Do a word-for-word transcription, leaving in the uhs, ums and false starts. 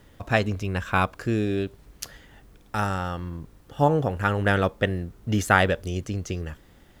ขออภัยจริงๆนะครับคืออ่าห้องของทางโรงแรมเราเป็นดีไซน์แบบนี้จริงๆนะ